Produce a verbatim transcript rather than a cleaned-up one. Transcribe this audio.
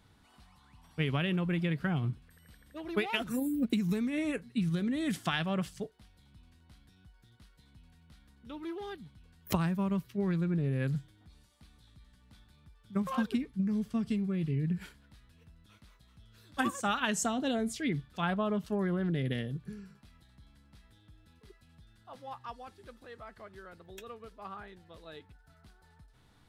Wait, why didn't nobody get a crown? Nobody Wait, won. eliminated eliminated five out of four. Nobody won. Five out of four eliminated. No fucking no fucking way, dude. I saw I saw that on stream. Five out of four eliminated. I'm, wa I'm watching the playback on your end. I'm a little bit behind, but like